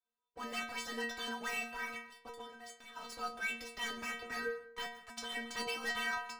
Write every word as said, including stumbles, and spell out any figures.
One that person that's gone away from, but one of his pals so agreed to stand back and out. At the time, Teddy lit out.